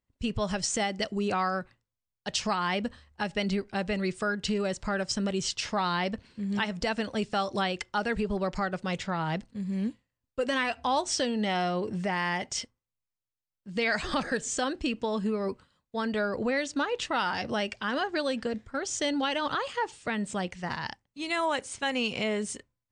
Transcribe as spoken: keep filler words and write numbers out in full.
People have said that we are a tribe. I've been to, I've been referred to as part of somebody's tribe. Mm-hmm. I have definitely felt like other people were part of my tribe. Mm-hmm. But then I also know that there are some people who are, wonder, where's my tribe? Like, I'm a really good person. Why don't I have friends like that? You know, what's funny is